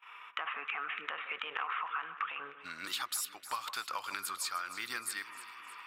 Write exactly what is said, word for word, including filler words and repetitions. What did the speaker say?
dafür kämpfen, dass wir den auch voranbringen. Ich habe es beobachtet, auch in den sozialen Medien. Sie